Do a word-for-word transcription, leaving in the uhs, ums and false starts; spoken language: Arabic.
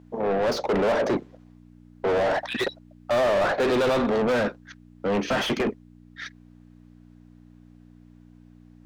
واسكن لوحدي واحتاج اه احتاج ان انا اطبخ بقى، ما ينفعش كده.